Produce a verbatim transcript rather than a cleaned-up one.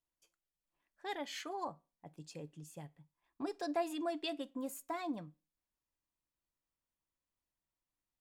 «Хорошо», — отвечают лисята, — «мы туда зимой бегать не станем».